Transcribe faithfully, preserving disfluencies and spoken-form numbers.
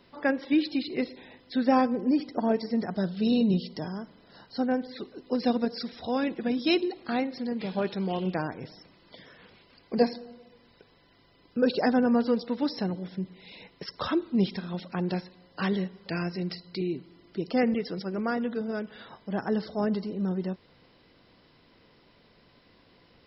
Ganz wichtig ist zu sagen, nicht heute sind aber wenig da, sondern zu, uns darüber zu freuen, über jeden Einzelnen, der heute Morgen da ist. Und das möchte ich einfach nochmal so ins Bewusstsein rufen. Es kommt nicht darauf an, dass alle da sind, die wir kennen, die zu unserer Gemeinde gehören oder alle Freunde, die immer wieder